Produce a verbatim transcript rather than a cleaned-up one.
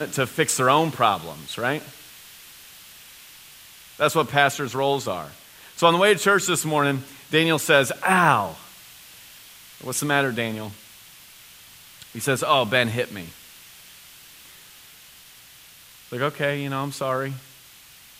to fix their own problems, right? That's what pastors' roles are. So on the way to church this morning, Daniel says, ow. What's the matter, Daniel? He says, oh, Ben hit me. Like, okay, you know, I'm sorry.